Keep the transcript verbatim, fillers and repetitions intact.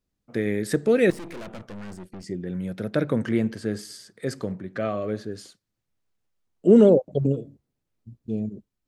Te- se podría decir que la parte más difícil del mío, tratar con clientes es, es complicado a veces. Uno, como-